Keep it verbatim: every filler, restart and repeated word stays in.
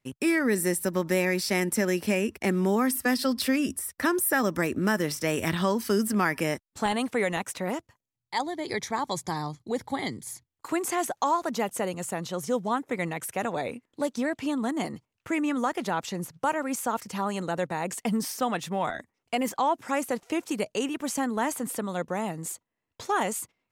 irresistible berry chantilly cake, and more special treats. Come celebrate Mother's Day at Whole Foods Market. Planning for your next trip? Elevate your travel style with Quince. Quince has all the jet-setting essentials you'll want for your next getaway, like European linen, premium luggage options, buttery soft Italian leather bags, and so much more. And is all priced at fifty to eighty percent less than similar brands. Plus,